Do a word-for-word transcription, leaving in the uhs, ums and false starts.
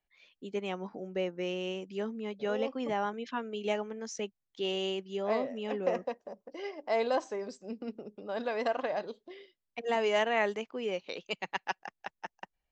y teníamos un bebé. Dios mío, yo le cuidaba a mi familia como no sé qué, Dios Eh, mío, luego. en los Sims, no en la vida real. En la vida real descuidé.